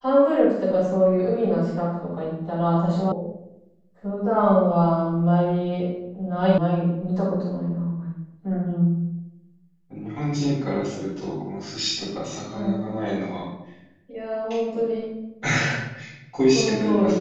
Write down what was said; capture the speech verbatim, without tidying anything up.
ハングルクとかそういう海の近くとか行ったら、私は普段はあんまりない、ない、見たことないな、あんまり。うんうん。日本人からすると、この寿司とかうん。魚がないのは いやー、本当に、恋しそくなりますの通り。